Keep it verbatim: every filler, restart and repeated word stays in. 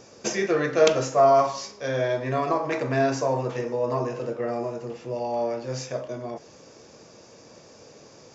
See to return the stuffs and, you know, not make a mess all over the table, not litter the ground, not litter the floor, just help them out.